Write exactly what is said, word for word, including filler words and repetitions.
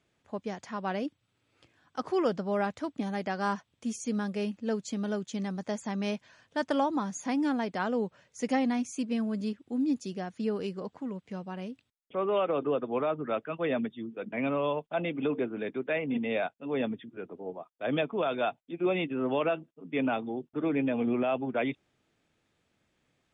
ဖော်ပြထားပါတယ်။အခုလိုသဘောထားထုတ်ပြန်လိုက်တာကဒီစီမံကိန်းလှုပ်ချင်းမလှုပ်ချင်းနဲ့မသက်ဆိုင်ပဲလက်တလုံးမှာဆိုင်းငံ့လိုက်တာလို့စကိုင်းတိုင်းစီပင်ဝန်ကြီးဦးမြင့်ကြည်က ဗီအိုအေ ကိုအခုလိုပြောပါတယ်။စောစောကတော့သူကသဘောထားဆိုတာကန့်ကွက်ရမရှိဘူးဆိုတော့နိုင်ငံတော်ကနေပြီးလုပ်တယ်ဆိုလေတူတိုင်းအနေနဲ့ကကန့်ကွက်ရမရှိဘူးဆိုတဲ့သဘောပါဒါပေမဲ့အခုကပြည်သူ့အနေနဲ့သဘောထားတင်တာကိုသူတို့အနေနဲ့မလိုလားဘူးဒါကြီး